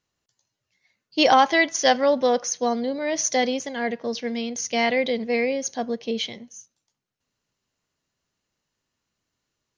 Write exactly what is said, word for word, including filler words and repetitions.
He authored several books, while numerous studies and articles remain scattered in various publications.